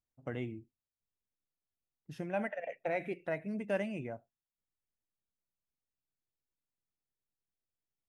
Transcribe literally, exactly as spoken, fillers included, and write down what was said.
पड़ेगी। तो शिमला में ट्रै, ट्रैक ट्रैकिंग भी करेंगे क्या?